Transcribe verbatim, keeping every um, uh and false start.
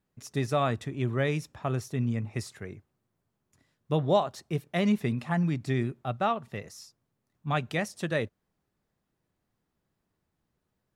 its desire to erase Palestinian history. But what, if anything, can we do about this? My guest today